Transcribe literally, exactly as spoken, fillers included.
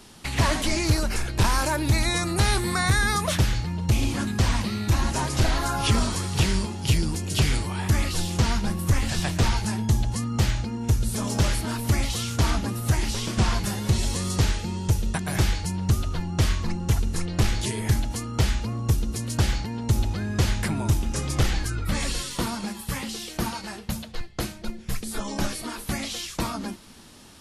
하길 바라는 내 마음 이런 나를 받아줘 You, you, you, you Fresh ramen, fresh ramen So what's my fresh ramen, fresh ramen uh-uh. Yeah Come on Fresh ramen, fresh ramen So what's my fresh ramen